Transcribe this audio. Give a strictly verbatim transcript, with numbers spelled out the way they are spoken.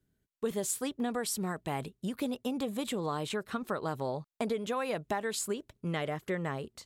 With a Sleep Number Smart Bed, you can individualize your comfort level and enjoy a better sleep night after night.